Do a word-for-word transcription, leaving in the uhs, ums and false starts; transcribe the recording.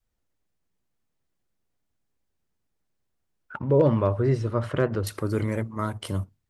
Bomba, così se fa freddo si può dormire in macchina.